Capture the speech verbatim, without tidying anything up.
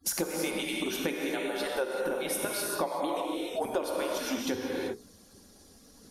és que mirin i prospectin amb l'agenda d'entrevistes com a mínim un dels països objectius.